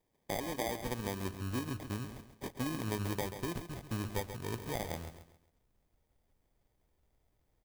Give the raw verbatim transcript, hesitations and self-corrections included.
Alle weiteren männlichen Jugendteams spielen in den jeweils höchsten Spielklassen des Jahres.